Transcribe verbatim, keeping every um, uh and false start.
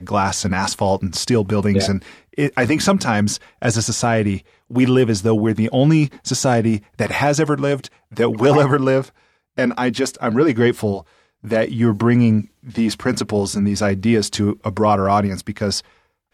glass and asphalt and steel buildings. Yeah. And it, I think sometimes as a society, we live as though we're the only society that has ever lived, that will ever live. And I just, I'm really grateful that you're bringing these principles and these ideas to a broader audience, because